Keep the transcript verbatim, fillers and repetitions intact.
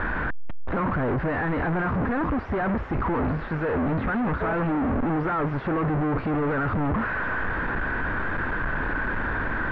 אוקיי, אבל אנחנו כן אוכלוסייה בסיכון, שזה נשמע לי בכלל מוזר, זה שלא דיברו כאילו ואנחנו